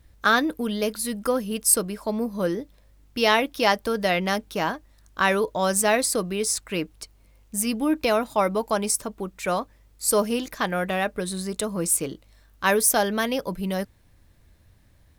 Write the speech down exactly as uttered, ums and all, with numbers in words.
আন উল্লেখযোগ্য হিট ছবিসমূহ হ'ল প্যাৰ কিয়া তো ডৰনা ক্যা আৰু অওজাৰ ছবিৰ স্ক্ৰিপ্ট, যিবোৰ তেওঁৰ সৰ্বকনিষ্ঠ পুত্ৰ সোহেইল খানৰ দ্বাৰা প্ৰযোজিত হৈছিল আৰু চলমানে অভিনয়